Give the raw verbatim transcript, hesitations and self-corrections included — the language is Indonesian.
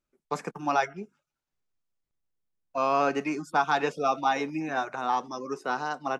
Pas ketemu lagi oh, jadi usaha dia selama ini ya udah lama berusaha malah